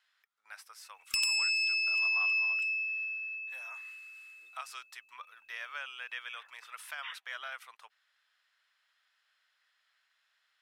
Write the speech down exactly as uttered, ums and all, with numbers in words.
nästa säsong från årets trupp än vad Malmö har. Ja. Alltså typ, det är väl, det är väl åtminstone fem spelare från topp